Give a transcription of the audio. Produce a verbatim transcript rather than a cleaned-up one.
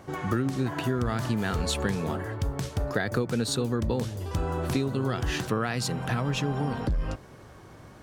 Brewed with pure Rocky Mountain spring water. Crack open a silver bullet. Feel the rush. Verizon powers your world.